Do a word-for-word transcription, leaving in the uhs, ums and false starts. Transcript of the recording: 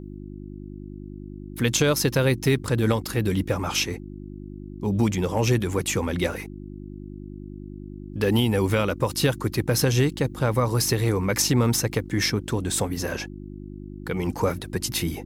Fletcher s'est arrêté près de l'entrée de l'hypermarché, au bout d'une rangée de voitures mal garées. Danny n'a ouvert la portière côté passager qu'après avoir resserré au maximum sa capuche autour de son visage, comme une coiffe de petite fille.